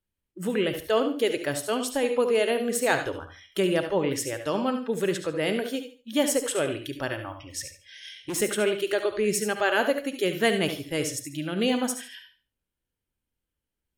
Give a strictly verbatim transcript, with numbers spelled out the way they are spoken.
βουλευτών και δικαστών στα υποδιερεύνηση άτομα και η απόλυση ατόμων που βρίσκονται ένοχοι για σεξουαλική παρενόχληση. Η σεξουαλική κακοποίηση είναι απαράδεκτη και δεν έχει θέση στην κοινωνία μας.